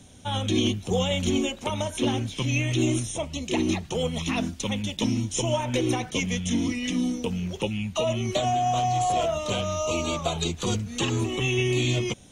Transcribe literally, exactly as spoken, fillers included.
Me going to the promised land. Here is something that I don't have time to do, so I better give it to you. Oh no! Anybody could not me.